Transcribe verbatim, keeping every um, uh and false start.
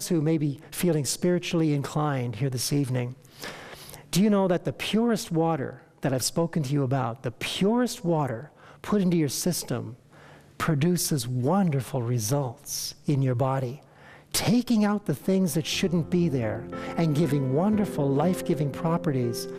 who may be feeling spiritually inclined here this evening, do you know that the purest water that I've spoken to you about, the purest water put into your system produces wonderful results in your body, taking out the things that shouldn't be there and giving wonderful life-giving properties